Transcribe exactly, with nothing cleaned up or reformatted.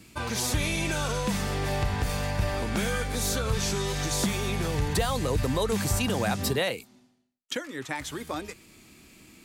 Casino. American Social Casino. Download the Moto Casino app today. Turn your tax refund